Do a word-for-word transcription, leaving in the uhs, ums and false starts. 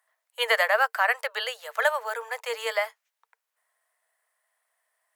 இந்த தடவை current bill எவ்வளவு வரும்னு தெரியல.